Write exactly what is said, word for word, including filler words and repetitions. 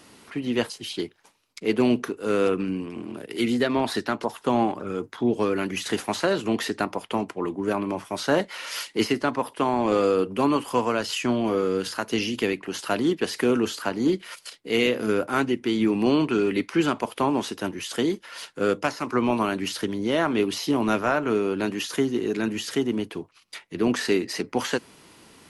plus diversifiée. Et donc, euh, évidemment, c'est important euh, pour euh, l'industrie française, donc c'est important pour le gouvernement français, et c'est important euh, dans notre relation euh, stratégique avec l'Australie, parce que l'Australie est euh, un des pays au monde euh, les plus importants dans cette industrie, euh, pas simplement dans l'industrie minière, mais aussi en aval, euh, l'industrie, l'industrie des métaux. Et donc, c'est, c'est pour cette